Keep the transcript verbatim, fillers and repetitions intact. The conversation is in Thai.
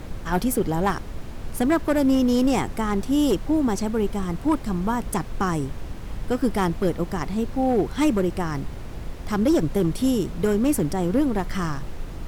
เอาที่สุดแล้วล่ะสำหรับกรณีนี้เนี่ยการที่ผู้มาใช้บริการพูดคำว่าจัดไปก็คือการเปิดโอกาสให้ผู้ให้บริการทำได้อย่างเต็มที่โดยไม่สนใจเรื่องราคา